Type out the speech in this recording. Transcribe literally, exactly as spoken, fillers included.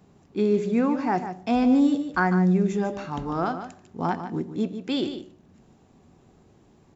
If you have any unusual power, what would it be?